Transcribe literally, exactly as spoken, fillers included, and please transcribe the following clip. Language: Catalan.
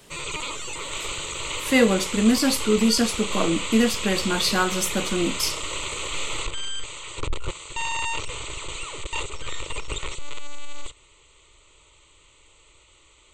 Féu els primers estudis a Estocolm i després marxà als Estats Units.